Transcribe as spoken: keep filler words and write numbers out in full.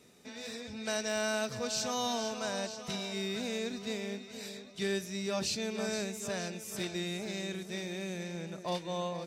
Mənə xoşamət deyirdin, göz yaşımı sən silirdin. Ağa